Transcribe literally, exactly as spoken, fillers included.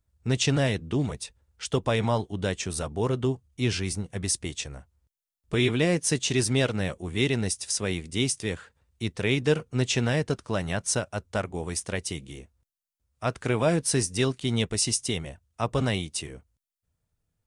начинает думать, что поймал удачу за бороду и жизнь обеспечена. Появляется чрезмерная уверенность в своих действиях, и трейдер начинает отклоняться от торговой стратегии. Открываются сделки не по системе, а по наитию.